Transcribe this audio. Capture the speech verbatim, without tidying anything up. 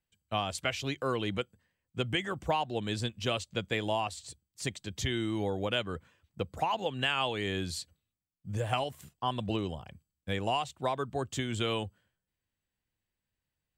uh, especially early. But the bigger problem isn't just that they lost six to two or whatever. The problem now is the health on the blue line. They lost Robert Bortuzzo.